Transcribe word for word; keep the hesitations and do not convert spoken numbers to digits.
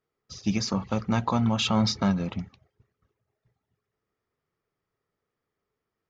دیگه صحبت نکن، ما شانس نداریم.